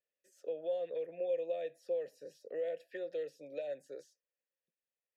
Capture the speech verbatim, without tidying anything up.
of one or more light sources, red filters and lenses.